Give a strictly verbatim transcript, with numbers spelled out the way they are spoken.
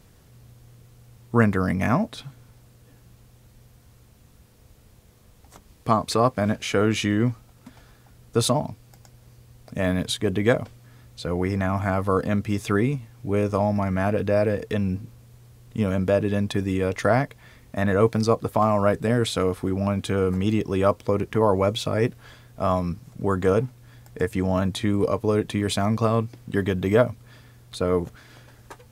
Rendering out. Pops up and it shows you the song. And it's good to go. So we now have our M P three with all my metadata in, you know, embedded into the uh, track, and it opens up the file right there. So if we wanted to immediately upload it to our website, um, we're good. If you wanted to upload it to your SoundCloud, you're good to go. So